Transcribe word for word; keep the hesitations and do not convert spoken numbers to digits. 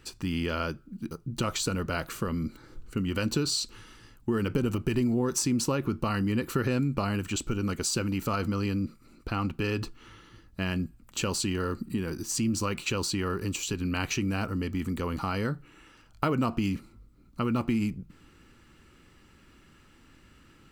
the uh, Dutch center back from from Juventus. We're in a bit of a bidding war, it seems like, with Bayern Munich for him. Bayern have just put in like a seventy-five million pound bid, and Chelsea are, you know, it seems like Chelsea are interested in matching that or maybe even going higher. I would not be, I would not be